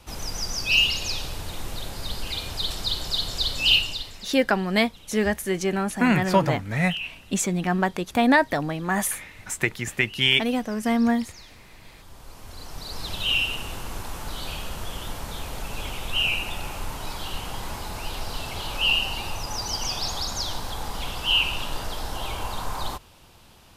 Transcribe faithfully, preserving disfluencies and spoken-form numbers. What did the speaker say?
ひゅうかもねじゅうがつでじゅうななさいになるので、うん、ね、一緒に頑張っていきたいなって思います。素敵素敵、ありがとうございます。